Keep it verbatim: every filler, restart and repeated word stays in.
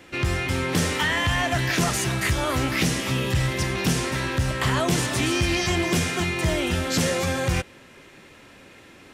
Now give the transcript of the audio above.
And across the concrete, I was dealing with the danger.